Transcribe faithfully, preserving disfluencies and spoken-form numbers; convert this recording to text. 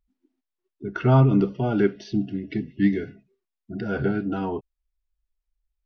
The crowd on the far left seemed to get bigger, and I heard now